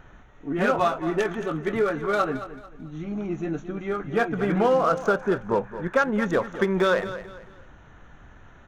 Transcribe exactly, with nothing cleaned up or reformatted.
We have uh, we have this on video as well, and Genie is in the studio. You have to be more assertive, bro. You can't use your finger and